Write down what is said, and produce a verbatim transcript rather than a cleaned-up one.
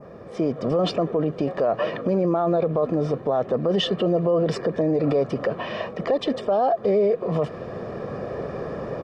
външна политика, минимална работна заплата, бъдещето на българската енергетика. Така че това е в